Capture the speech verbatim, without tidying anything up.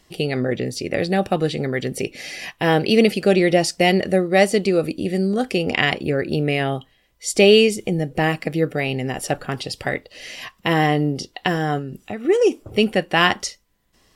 emergency. There's no publishing emergency. Um, even if you go to your desk, then the residue of even looking at your email stays in the back of your brain, in that subconscious part. And um, I really think that that